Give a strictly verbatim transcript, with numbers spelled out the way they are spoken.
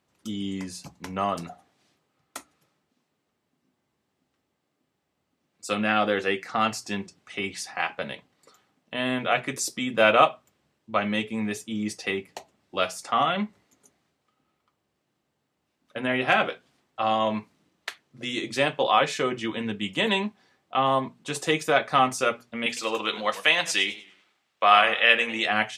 is none. So now there's a constant pace happening. And I could speed that up by making this ease take less time. And there you have it. Um, the example I showed you in the beginning um, just takes that concept and makes it a little bit more fancy by adding the action